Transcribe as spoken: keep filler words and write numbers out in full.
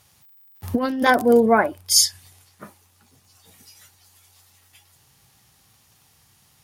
One that will write.